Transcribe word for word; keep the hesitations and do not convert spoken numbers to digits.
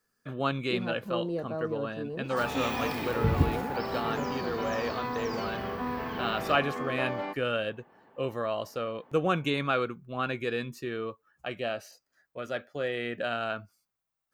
one game that I felt comfortable in, and the rest of them like literally could have gone either way on day one. Uh, so I just ran good overall. So the one game I would want to get into, I guess, was I played uh,